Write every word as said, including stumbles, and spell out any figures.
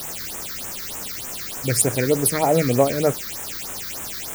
بس خلي بالك بصراحة، أنا من رأيي أنا